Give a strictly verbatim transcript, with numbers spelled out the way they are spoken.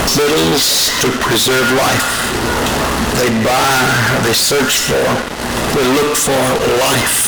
littles to preserve life. They buy, they search for, they look for life.